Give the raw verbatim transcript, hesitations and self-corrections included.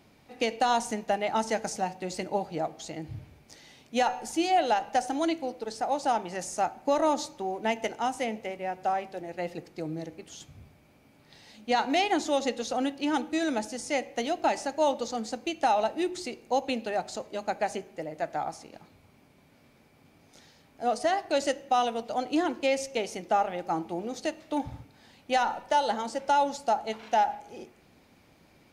tekee taas sen tänne asiakaslähtöisen ohjaukseen. Ja siellä tässä monikulttuurisessa osaamisessa korostuu näiden asenteiden ja taitojen reflektion merkitys. Ja meidän suositus on nyt ihan kylmästi se, että jokaisessa koulutusohjelmassa pitää olla yksi opintojakso, joka käsittelee tätä asiaa. No, sähköiset palvelut on ihan keskeisin tarve, joka on tunnustettu. Ja tällähän on se tausta, että